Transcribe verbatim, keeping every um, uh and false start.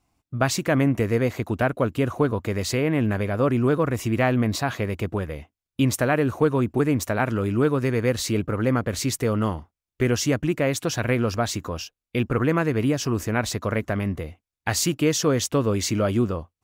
Básicamente debe ejecutar cualquier juego que desee en el navegador y luego recibirá el mensaje de que puede instalar el juego y puede instalarlo y luego debe ver si el problema persiste o no, pero si aplica estos arreglos básicos, el problema debería solucionarse correctamente. Así que eso es todo y si lo ayudo,